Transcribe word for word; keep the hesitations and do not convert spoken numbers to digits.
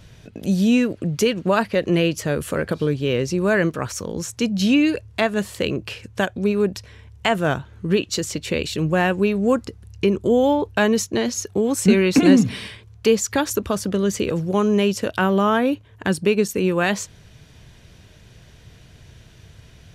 You did work at NATO for a couple of years. You were in Brussels. Did you ever think that we would ever reach a situation where we would, in all earnestness, all seriousness, discuss the possibility of one NATO ally as big as the U S